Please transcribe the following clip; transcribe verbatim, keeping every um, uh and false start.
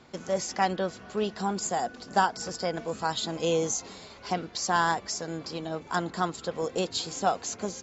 This kind of pre-concept that sustainable fashion is hemp sacks and, you know, uncomfortable, itchy socks, because